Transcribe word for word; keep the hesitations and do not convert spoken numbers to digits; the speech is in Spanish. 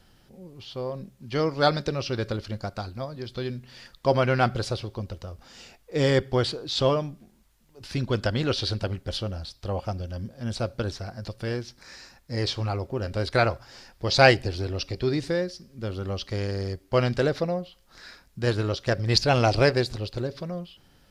son, yo realmente no soy de Telefónica tal, ¿no? Yo estoy en, como en una empresa subcontratado. Eh, pues son cincuenta mil o sesenta mil personas trabajando en, en esa empresa. Entonces es una locura. Entonces, claro, pues hay desde los que tú dices, desde los que ponen teléfonos, desde los que administran las redes de los teléfonos,